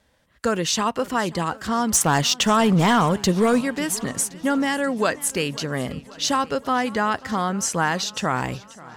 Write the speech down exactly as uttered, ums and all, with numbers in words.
Go to shopify.com slash try now to grow your business, no matter what stage you're in. Shopify.com slash try.